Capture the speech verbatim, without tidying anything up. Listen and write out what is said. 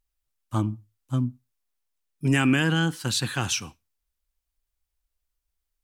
Παμ, παμ. Μια μέρα θα σε χάσω.